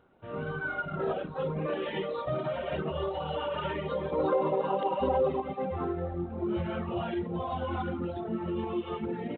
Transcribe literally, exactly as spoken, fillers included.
Where I want to